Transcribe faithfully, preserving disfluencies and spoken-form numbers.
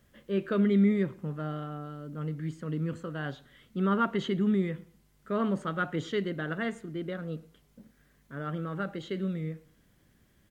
Et comme les murs qu'on va dans les buissons, les murs sauvages, il m'en va pêcher d'où murs, comme on s'en va pêcher des ballerès ou des berniques. Alors il m'en va pêcher d'où murs.